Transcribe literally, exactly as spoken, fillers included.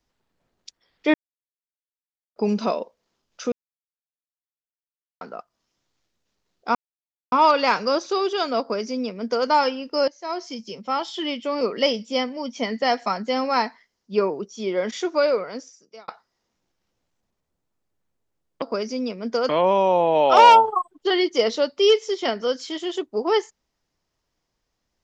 这公投出的，然后然后两个搜证的回击，你们得到一个消息，警方势力中有内奸，目前在房间外有几人，是否有人死掉？回击你们得哦哦，这里解释第一次选择其实是不会死，